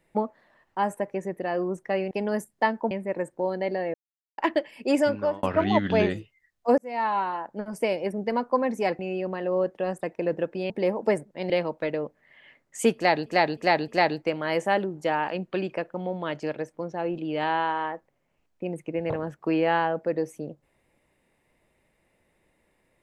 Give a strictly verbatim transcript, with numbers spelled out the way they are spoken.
hasta que se traduzca, y que no es tan como quien se responda y lo de... Y son No, cosas como, pues, horrible. o sea, no sé, es un tema comercial, un idioma al otro, hasta que el otro pide complejo, pues, complejo, pero sí, claro, claro, claro, claro, el tema de salud ya implica como mayor responsabilidad, tienes que tener más cuidado, pero sí.